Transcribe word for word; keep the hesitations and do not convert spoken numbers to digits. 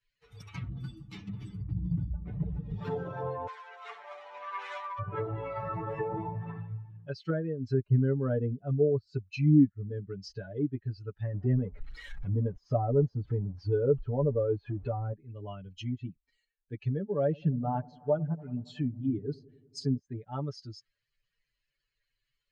Australians are commemorating a more subdued Remembrance Day because of the pandemic. A minute's silence has been observed to honour those who died in the line of duty. The commemoration marks one hundred two years since the armistice